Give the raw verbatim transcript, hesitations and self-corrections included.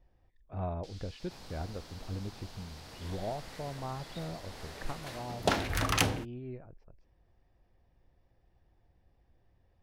äh, unterstützt werden. Das sind alle möglichen RAW-Formate aus den Kameras, als als